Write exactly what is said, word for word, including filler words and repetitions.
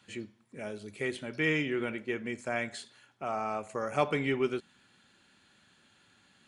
As, you, as the case may be, you're going to give me thanks uh, for helping you with this.